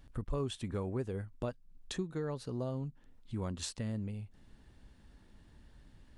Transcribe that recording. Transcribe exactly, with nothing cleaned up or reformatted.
proposed to go with her, but two girls alone, you understand me.